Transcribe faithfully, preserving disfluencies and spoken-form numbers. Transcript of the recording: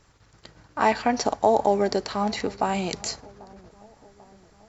I hunted all over the town to find it.